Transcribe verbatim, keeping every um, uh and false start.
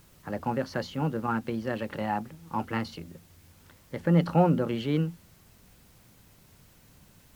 à la conversation devant un paysage agréable en plein sud. Les fenêtres rondes d'origine